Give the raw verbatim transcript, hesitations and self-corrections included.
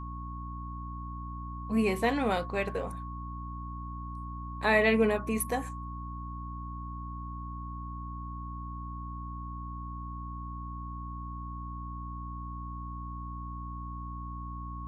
Uy, esa no me acuerdo. A ver, ¿alguna pista?